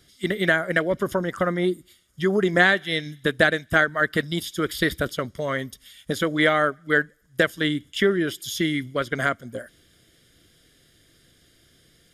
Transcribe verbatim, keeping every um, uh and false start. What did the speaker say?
in, in, a, in a well-performing economy, you would imagine that that entire market needs to exist at some point. And so we are, we're definitely curious to see what's going to happen there.